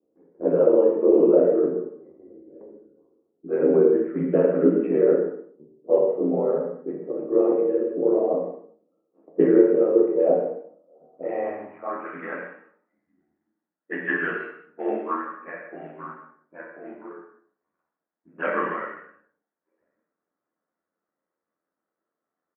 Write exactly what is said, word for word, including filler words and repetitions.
and I'd like to go to the bathroom. Then I would retreat back under the chair, talk some more, until the grogginess wore off, stare at another cat, and charge it again. It did this over and over and over. Never learned.